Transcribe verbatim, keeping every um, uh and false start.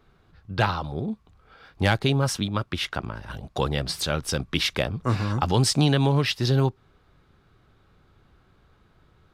dámu nějakýma svýma piškama, koněm, střelcem, piškem, uh-huh. a on s ní nemohl čtyři nebo